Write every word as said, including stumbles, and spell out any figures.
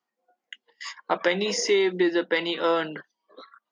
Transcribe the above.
A penny saved is a penny earned.